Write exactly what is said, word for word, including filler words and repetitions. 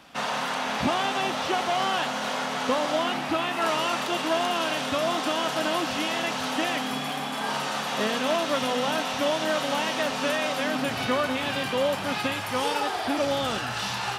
Thomas Chabot, the one-timer off the draw, and it goes off an Oceanic stick. And over the left shoulder of Lagacé, there's a shorthanded goal for Saint John, and it's two to one.